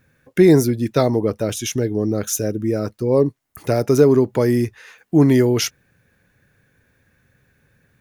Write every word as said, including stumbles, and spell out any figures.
pénzügyi támogatást is megvonnák Szerbiától, tehát az Európai Uniós